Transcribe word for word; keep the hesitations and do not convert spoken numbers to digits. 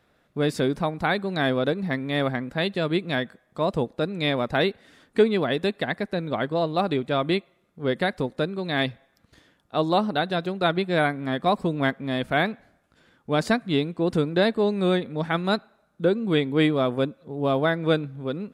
Về sự thông thái của Ngài và đấng hằng nghe và hằng thấy cho biết Ngài có thuộc tính nghe và thấy. Cứ như vậy, tất cả các tên gọi của Allah đều cho biết về các thuộc tính của Ngài. Allah đã cho chúng ta biết rằng Ngài có khuôn mặt, Ngài phán: và sắc diện của Thượng Đế của ngươi, Muhammad, đấng quyền uy và vinh và quang vinh, vĩnh